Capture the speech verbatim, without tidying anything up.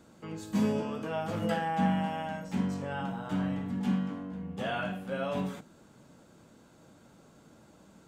For the last time, and I felt